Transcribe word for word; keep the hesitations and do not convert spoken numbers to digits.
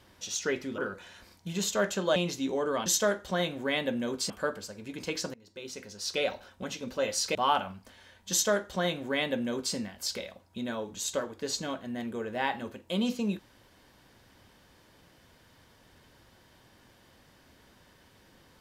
just straight through order. You just start to like change the order on. Just start playing random notes on purpose. Like if you can take something as basic as a scale, once you can play a scale bottom, just start playing random notes in that scale. You know, just start with this note and then go to that note. But anything you